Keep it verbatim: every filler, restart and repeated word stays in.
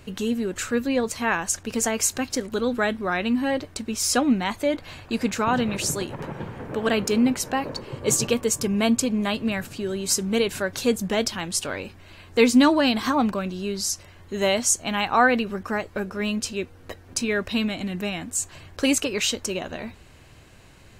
I gave you a trivial task because I expected Little Red Riding Hood to be so method you could draw it in your sleep. But what I didn't expect is to get this demented nightmare fuel you submitted for a kid's bedtime story. There's no way in hell I'm going to use this, and I already regret agreeing to your, to your payment in advance. Please get your shit together.